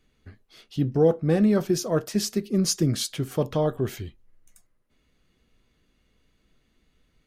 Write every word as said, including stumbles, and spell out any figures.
He brought many of his artistic instincts to photography.